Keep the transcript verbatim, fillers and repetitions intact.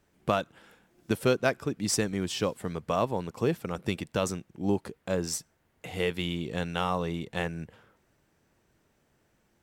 But the fir- that clip you sent me was shot from above on the cliff, and I think it doesn't look as heavy and gnarly and